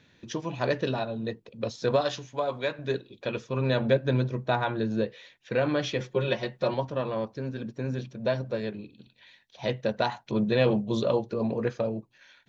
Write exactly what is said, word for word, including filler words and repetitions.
بتشوفوا الحاجات اللي على النت، بس بقى شوفوا بقى بجد كاليفورنيا بجد المترو بتاعها عامل ازاي. فرام ماشية في كل حتة، المطرة لما بتنزل بتنزل تدغدغ ال- الحتة تحت، والدنيا بتبوظ أوي، بتبقى مقرفة أوي.